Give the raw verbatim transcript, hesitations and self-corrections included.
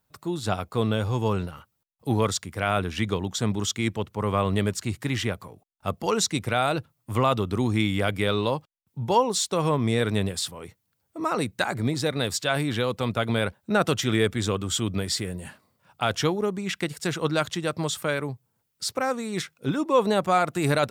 zákonného voľna. Uhorský kráľ Žigo Luxemburský podporoval nemeckých križiakov a poľský kráľ Vlado druhý. Jagiello bol z toho mierne nesvoj. Mali tak mizerné vzťahy, že o tom takmer natočili epizódu Súdnej siene. A čo urobíš, keď chceš odľahčiť atmosféru? Spravíš ľubovňa párty hrad